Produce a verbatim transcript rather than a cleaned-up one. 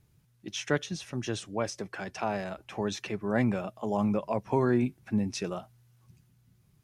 It stretches from just west of Kaitaia towards Cape Reinga along the Aopori Peninsula.